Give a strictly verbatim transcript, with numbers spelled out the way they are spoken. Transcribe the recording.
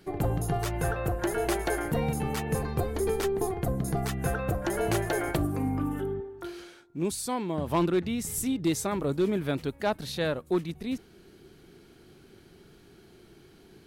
Nous sommes vendredi six décembre deux mille vingt-quatre, chères auditrices.